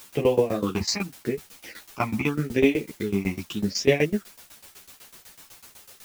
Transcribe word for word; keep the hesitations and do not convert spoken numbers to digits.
otro adolescente, también de eh, quince años,